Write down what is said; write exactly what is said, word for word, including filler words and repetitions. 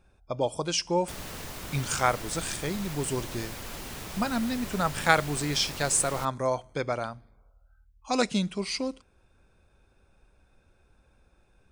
و با خودش گفت این خربوزه خیلی بزرگه، منم نمیتونم خربوزه شکسته رو همراه ببرم. حالا که اینطور شد